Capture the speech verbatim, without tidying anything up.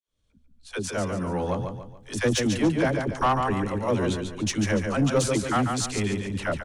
said Savonarola, is that you give back the property of others which you have unjustly confiscated and kept.